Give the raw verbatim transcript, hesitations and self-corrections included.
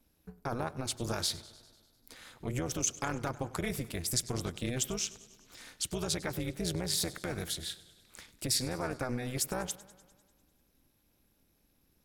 αλλά να σπουδάσει. Ο γιος τους ανταποκρίθηκε στις προσδοκίες τους, σπούδασε καθηγητής μέσης εκπαίδευσης και συνέβαλε τα μέγιστα